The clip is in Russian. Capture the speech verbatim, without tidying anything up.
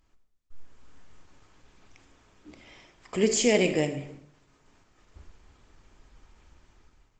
включи оригами